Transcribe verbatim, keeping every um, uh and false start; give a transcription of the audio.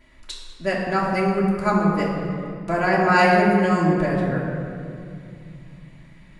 that nothing would come of it, but I might have known better.